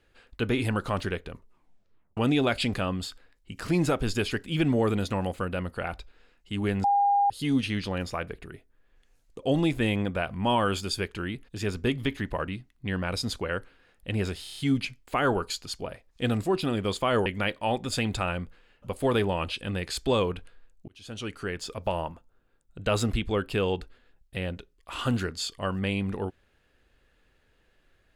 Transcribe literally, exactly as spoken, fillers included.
debate him or contradict him. When the election comes, he cleans up his district even more than is normal for a Democrat. He wins a huge, huge landslide victory. The only thing that mars this victory is he has a big victory party near Madison Square, and he has a huge fireworks display. And unfortunately, those fireworks ignite all at the same time before they launch, and they explode, which essentially creates a bomb. A dozen people are killed, and hundreds are maimed or